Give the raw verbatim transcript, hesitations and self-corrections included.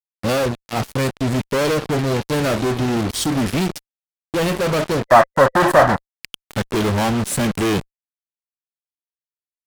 né, à frente do Vitória como treinador do sub vinte. E a gente vai bater um papo. Por favor. Aquele Romulo sempre